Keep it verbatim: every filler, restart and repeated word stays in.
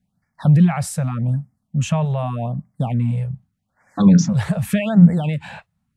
الحمد لله على السلامة، إن شاء الله يعني فعلا يعني